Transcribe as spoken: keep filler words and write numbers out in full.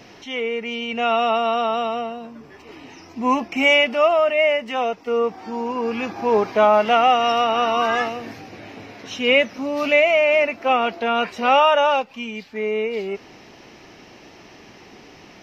cherry না বুকে ধরে যত ফুল ফোটালা সে ফুলের কাঁটা ছাড়া কি পে